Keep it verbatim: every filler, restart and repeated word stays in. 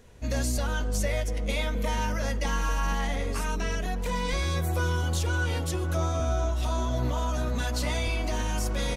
The sun sets in paradise. I'm at a payphone trying to go home. All of my change I spent.